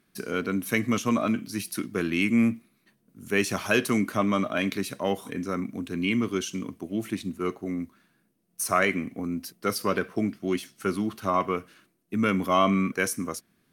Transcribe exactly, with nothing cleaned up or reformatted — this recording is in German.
äh, dann fängt man schon an, sich zu überlegen, welche Haltung kann man eigentlich auch in seinem unternehmerischen und beruflichen Wirkungen zeigen. Und das war der Punkt, wo ich versucht habe, immer im Rahmen dessen, was